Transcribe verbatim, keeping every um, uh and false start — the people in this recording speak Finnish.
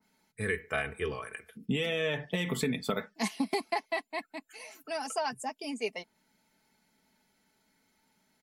erittäin iloinen. Jee, yeah. Ei kun Sini, sori. No saat säkin siitä.